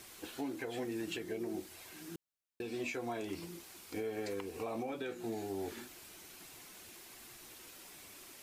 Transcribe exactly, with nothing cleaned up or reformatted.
Spun că unii zice că nu devin și-o mai e, la modă cu